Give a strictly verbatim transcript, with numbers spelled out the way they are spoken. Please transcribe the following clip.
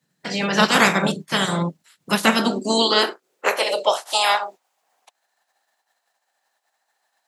Mas eu adorava Mitão. Gostava do Gula, aquele do porquinho.